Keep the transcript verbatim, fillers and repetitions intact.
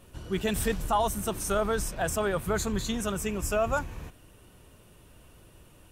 We can fit thousands of servers, uh, sorry, of virtual machines on a single server.